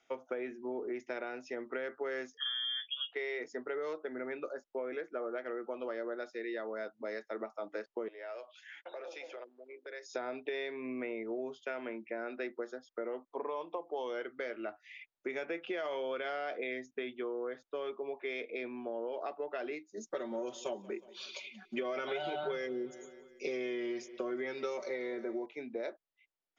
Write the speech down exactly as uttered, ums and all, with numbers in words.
Facebook, Instagram, siempre pues que siempre veo, termino viendo spoilers. La verdad creo que cuando vaya a ver la serie ya voy a, vaya a estar bastante spoileado, pero sí, suena muy interesante, me gusta, me encanta y pues espero pronto poder verla. Fíjate que ahora este, yo estoy como que en modo apocalipsis, pero en modo zombie. Yo ahora mismo pues eh, estoy viendo eh, The Walking Dead.